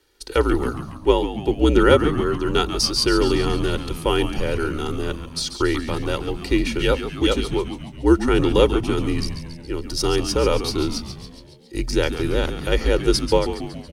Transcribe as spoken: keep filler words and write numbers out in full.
everywhere. Well, but when they're everywhere, they're not necessarily on that defined pattern, on that scrape, on that location, yep, which yep. is what we're trying to leverage on these, you know, design setups is exactly that. I had this buck